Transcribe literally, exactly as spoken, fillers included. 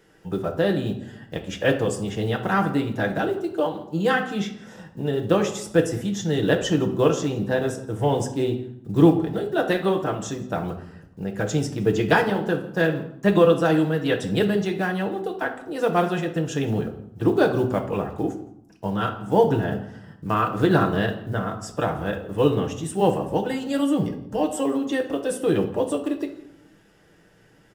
obywateli, jakiś etos niesienia prawdy i tak dalej, tylko jakiś dość specyficzny, lepszy lub gorszy interes wąskiej grupy. No i dlatego tam, czy tam Kaczyński będzie ganiał te, te, tego rodzaju media, czy nie będzie ganiał, no to tak nie za bardzo się tym przejmują. Druga grupa Polaków, ona w ogóle ma wylane na sprawę wolności słowa. W ogóle jej nie rozumie. Po co ludzie protestują? Po co krytykują?